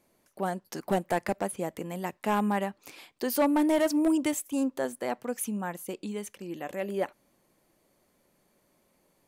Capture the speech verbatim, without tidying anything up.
cuánto, cuánta capacidad tiene la cámara. Entonces son maneras muy distintas de aproximarse y describir la realidad.